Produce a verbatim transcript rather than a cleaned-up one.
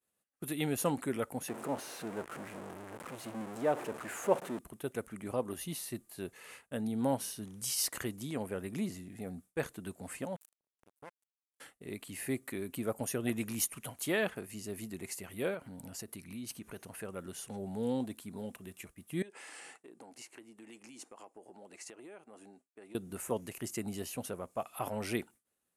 Il me semble que la conséquence la plus, la plus immédiate, la plus forte et peut-être la plus durable aussi, c'est un immense discrédit envers l'Église. Il y a une perte de confiance et qui, fait que, qui va concerner l'Église tout entière vis-à-vis de l'extérieur. Cette Église qui prétend faire la leçon au monde et qui montre des turpitudes. Donc discrédit de l'Église par rapport au monde extérieur. Dans une période de forte déchristianisation, ça ne va pas arranger